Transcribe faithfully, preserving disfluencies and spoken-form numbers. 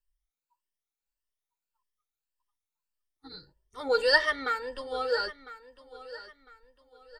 嗯，我觉得还蛮多的，蛮多的，蛮多的。